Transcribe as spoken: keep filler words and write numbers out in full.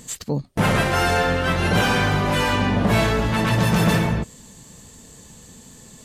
dziedzictwu.